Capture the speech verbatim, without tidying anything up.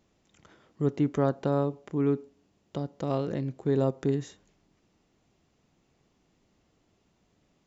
Roti Prata Pulut Tatal and Kueh Lapis